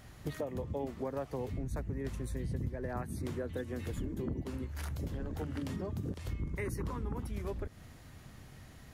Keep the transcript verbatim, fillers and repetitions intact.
installo. Ho guardato un sacco di recensioni sia di Galeazzi e di altra gente su YouTube, quindi mi hanno convinto. E il secondo motivo per